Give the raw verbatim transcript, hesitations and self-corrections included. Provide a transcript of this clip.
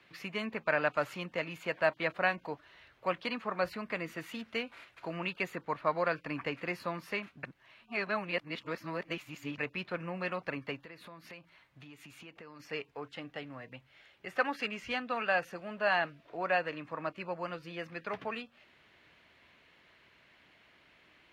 Occidente para la paciente Alicia Tapia Franco. Cualquier información que necesite, comuníquese por favor al treinta y tres once. Repito el número treinta y tres once, diecisiete once, ochenta y nueve. Estamos iniciando la segunda hora del informativo Buenos Días Metrópoli.